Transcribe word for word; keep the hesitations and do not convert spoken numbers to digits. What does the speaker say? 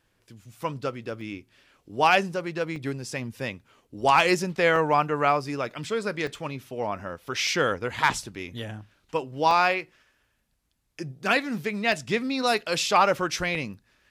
from W W E. Why isn't W W E doing the same thing? Why isn't there a Ronda Rousey? Like, I'm sure there's going to be a twenty-four on her for sure. There has to be. Yeah. But why? Not even vignettes. Give me like a shot of her training.